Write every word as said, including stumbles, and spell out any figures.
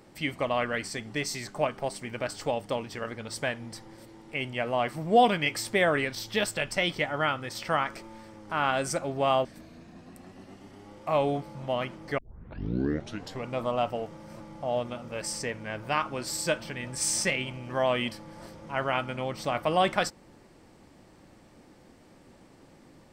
if you've got iRacing, this is quite possibly the best twelve dollars you're ever going to spend in your life. What an experience just to take it around this track as well. Oh my god. To another level on the sim there. That was such an insane ride around the Nordschleife. I like I